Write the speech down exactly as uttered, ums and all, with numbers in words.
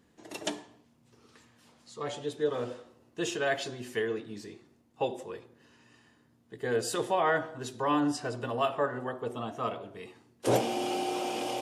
So I should just be able to, this should actually be fairly easy, hopefully. Because so far, this bronze has been a lot harder to work with than I thought it would be.